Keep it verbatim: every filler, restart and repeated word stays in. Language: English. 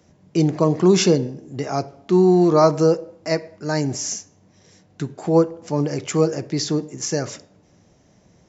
In conclusion, there are two rather apt lines to quote from the actual episode itself.